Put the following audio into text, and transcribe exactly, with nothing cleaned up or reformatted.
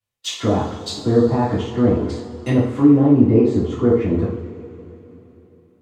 Strapped spare package drinks and a free ninety day subscription to